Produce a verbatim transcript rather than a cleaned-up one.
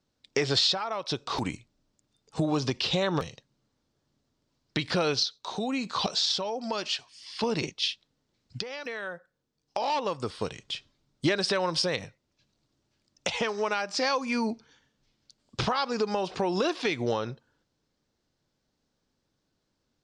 is a shout out to Cootie, who was the cameraman, because Cootie caught so much footage, damn near all of the footage. You understand what I'm saying? And when I tell you, probably the most prolific one